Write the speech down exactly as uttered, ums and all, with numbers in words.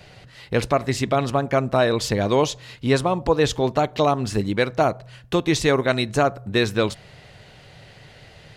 Els participants van cantar Els Segadors i es van poder escoltar clams de llibertat, tot i ser organitzat des dels